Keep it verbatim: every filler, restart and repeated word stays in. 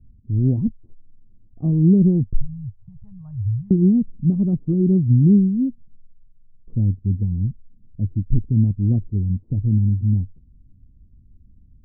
What? A little penny chicken like you, not afraid of me? Cried the giant, as he picked him up roughly and set him on his neck.